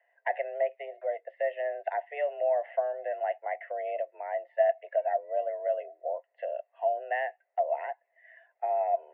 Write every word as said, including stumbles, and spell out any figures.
I can make these great decisions. I feel more affirmed in like my creative mindset because I really, really work to hone that a lot. Um,